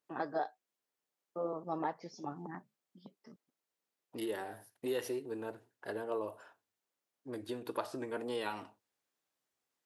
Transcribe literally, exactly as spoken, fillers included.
agak, eee, memacu semangat, gitu. Iya, iya sih bener. Kadang kalau nge-gym tuh pasti dengernya yang